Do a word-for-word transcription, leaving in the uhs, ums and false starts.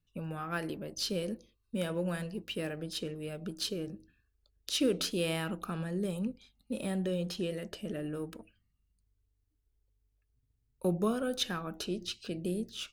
i mwaka alip acel mia abongwen ki pyerabicel wiye abicel ci otyero ka maleng ni en dong tye latelo lobo. Obote ochako tic ki dic